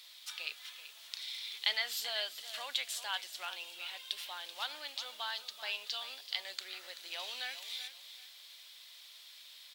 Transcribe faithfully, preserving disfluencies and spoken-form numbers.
landscape. And as uh, the project started running, we had to find one wind turbine to paint on and agree with the owner.